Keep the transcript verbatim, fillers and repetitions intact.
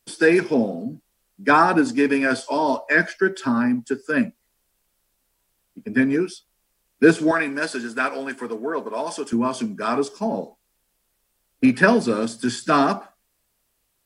stay home, God is giving us all extra time to think. He continues, this warning message is not only for the world, but also to us whom God has called. He tells us to stop,